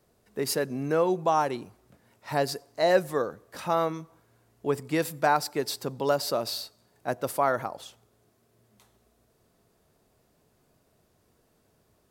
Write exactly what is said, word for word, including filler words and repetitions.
They said nobody has ever come with gift baskets to bless us at the firehouse.